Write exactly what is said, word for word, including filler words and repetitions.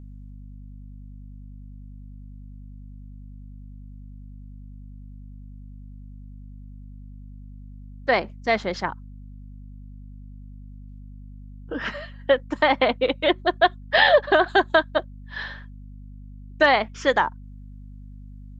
对，在学校。对，对，是的。